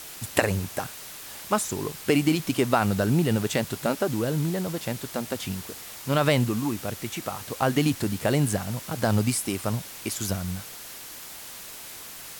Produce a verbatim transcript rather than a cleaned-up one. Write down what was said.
i trenta, ma solo per i delitti che vanno dal millenovecentottantadue al millenovecentottantacinque, non avendo lui partecipato al delitto di Calenzano a danno di Stefano e Susanna.